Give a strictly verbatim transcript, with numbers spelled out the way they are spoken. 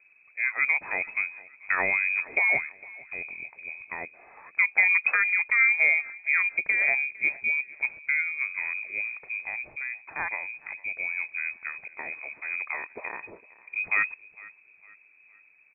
In the process, Joey swallowed. I'm gonna turn you down just one.